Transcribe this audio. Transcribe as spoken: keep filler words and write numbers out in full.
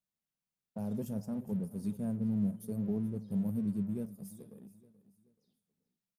فرداش حسن خدافزی کردیم و محسن قول داد تا ماه دیگه بیاد خواستگاری.